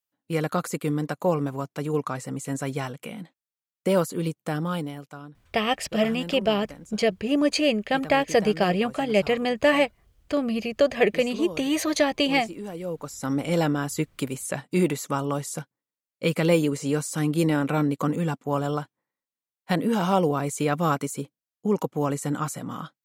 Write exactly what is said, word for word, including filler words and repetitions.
vielä kaksikymmentäkolme vuotta julkaisemisensa jälkeen. तेओस ylittää maineeltaan. Tax भरने के बाद जब भी मुझे इनकम टैक्स अधिकारियों का लेटर मिलता है, तो मेरी तो धड़कनें ही तेज हो जाती हैं. Olisi yhä joukossamme elämää sykkivissä Yhdysvalloissa, eikä leijuisi jossain Ginean rannikon yläpuolella. Hän yhä haluaisi ja vaatisi ulkopuolisen asemaa.